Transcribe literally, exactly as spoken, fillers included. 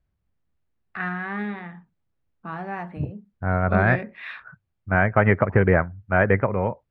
À, hóa ra thế. Ờ, Ok. đấy đấy coi như cậu trừ điểm. Đấy đến cậu đố.